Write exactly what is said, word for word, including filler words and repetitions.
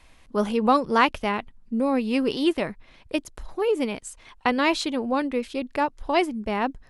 Well, he won't like that, nor you either. It's poisonous, and I shouldn't wonder if you'd got poisoned, Bab.